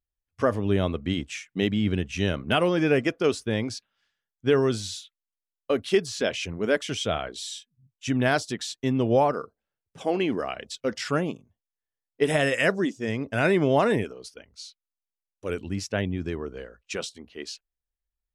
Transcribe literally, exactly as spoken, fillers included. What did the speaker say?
preferably on the beach, maybe even a gym. Not only did I get those things, there was a kids session with exercise, gymnastics in the water, pony rides, a train. It had everything, and I didn't even want any of those things. But at least I knew they were there, just in case